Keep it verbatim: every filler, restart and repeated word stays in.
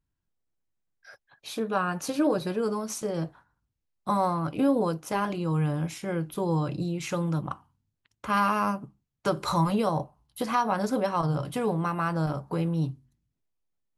是吧？其实我觉得这个东西，嗯，因为我家里有人是做医生的嘛，他的朋友就他玩的特别好的，就是我妈妈的闺蜜。